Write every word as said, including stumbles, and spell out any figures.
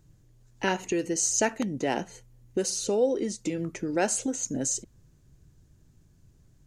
After this second death, the soul is doomed to restlessness